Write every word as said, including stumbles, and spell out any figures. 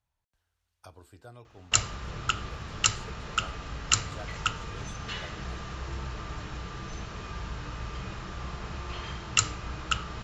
Aprofitant el combat entre el líder i el seu treball, Jack aconsegueix matar-lo.